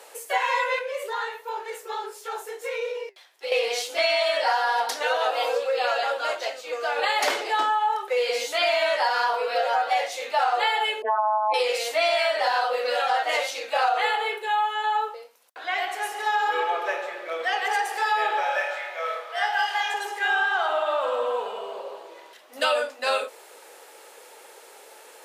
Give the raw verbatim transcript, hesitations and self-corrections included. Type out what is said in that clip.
Sparing his life from this monstrosity. Bismillah, no, we will not let you go. Let him go. Bismillah, we will not let you go. Let him go. Bismillah, we will not let you go. Let him go. Let us go. We will not let you go. Let us go. Never let you go. Never let us go. No, no.